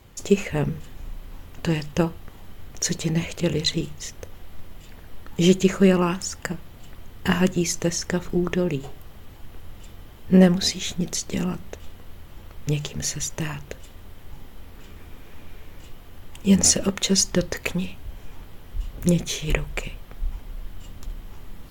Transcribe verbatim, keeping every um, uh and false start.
S tichem to je to, co ti nechtěli říct. Že ticho je láska a hadí stezka v údolí. Nemusíš nic dělat, někým se stát. Jen se občas dotkni něčí ruky.